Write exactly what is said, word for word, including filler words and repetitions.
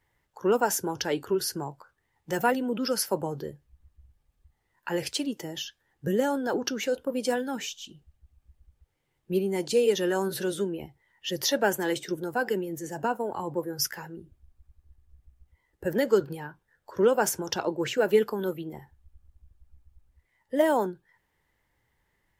Królowa Smocza i król Smok dawali mu dużo swobody, ale chcieli też, by Leon nauczył się odpowiedzialności. Mieli nadzieję, że Leon zrozumie, że trzeba znaleźć równowagę między zabawą a obowiązkami. Pewnego dnia królowa Smocza ogłosiła wielką nowinę. Leon,